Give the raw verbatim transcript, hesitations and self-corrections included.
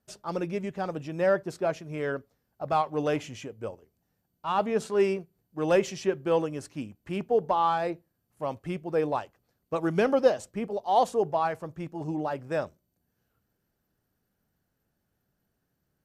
I'm going to give you kind of a generic discussion here about relationship building. Obviously, relationship building is key. People buy from people they like. But remember this, people also buy from people who like them.